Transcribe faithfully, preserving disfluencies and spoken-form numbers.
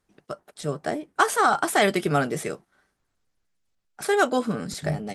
状態。朝、朝やるときもあるんですよ。それはごふんしかやんない。